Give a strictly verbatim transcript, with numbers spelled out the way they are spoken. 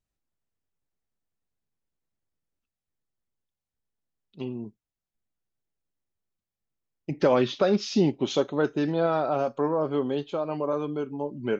Hum. Então, a gente tá em cinco, só que vai ter minha, a- provavelmente a namorada do meu irmão, do meu